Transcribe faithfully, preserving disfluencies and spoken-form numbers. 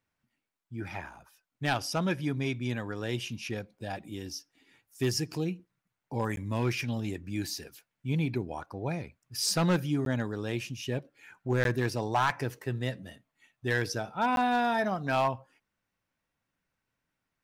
you have. Now, some of you may be in a relationship that is physically or emotionally abusive. You need to walk away. Some of you are in a relationship where there's a lack of commitment. There's a, ah, I don't know.